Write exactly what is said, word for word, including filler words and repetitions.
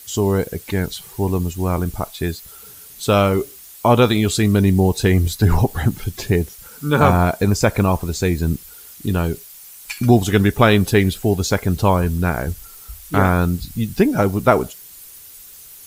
saw it against Fulham as well in patches. So I don't think you'll see many more teams do what Brentford did no. uh, in the second half of the season. You know, Wolves are going to be playing teams for the second time now, yeah. and you'd think that would, that would